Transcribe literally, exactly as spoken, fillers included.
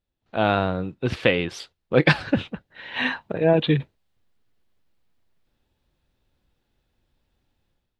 Um, this phase. Like, like actually,